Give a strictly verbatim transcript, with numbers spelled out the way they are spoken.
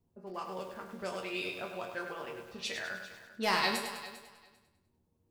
the level of comfortability of what they're willing to share. Yeah, I was